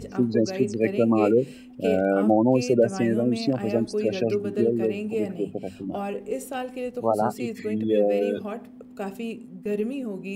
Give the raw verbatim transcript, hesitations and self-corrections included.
आप vous inscrire guide directement करेंगे là. कि Euh, mon nom est आपके Sébastien दवाइयों Jean ici. En में faisant une petite कोई recherche रद्द-बदल Google, vous करेंगे या trouvez très नहीं। facilement. और इस साल के लिए तो Voilà. खसूसी Et it's going to puis, be a very euh, hot, काफ़ी गर्मी होगी